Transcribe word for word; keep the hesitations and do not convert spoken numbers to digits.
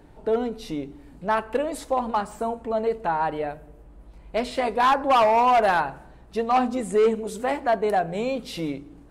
importante na transformação planetária. É chegado a hora de nós dizermos verdadeiramente